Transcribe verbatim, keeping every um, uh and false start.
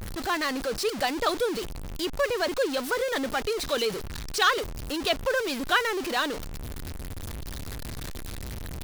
దుకాణానికొచ్చి గంట అవుతుంది. ఇప్పటి వరకు ఎవ్వరూ నన్ను పట్టించుకోలేదు. చాలు, ఇంకెప్పుడూ మీ దుకాణానికి రాను.